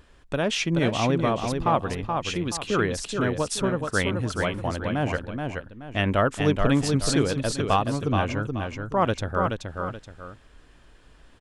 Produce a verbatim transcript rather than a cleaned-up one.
But as she knew Ali Baba's poverty, she was curious to know what sort of grain his wife wanted to measure, and artfully putting some suet at the bottom of the measure, brought it to her.